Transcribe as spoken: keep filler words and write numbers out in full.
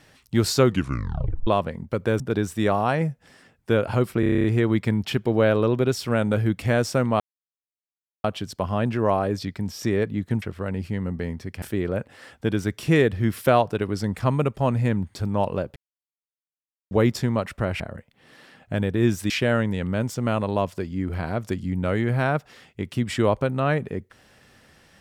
you're so loving. But there's that is the I, that hopefully here we can chip away a little bit of surrender, who cares so much. It's behind your eyes. You can see it. You can, for any human being to feel it. That is a kid who felt that it was incumbent upon him to not let people, way too much pressure. And it is the sharing the immense amount of love that you have, that you know you have. It keeps you up at night. It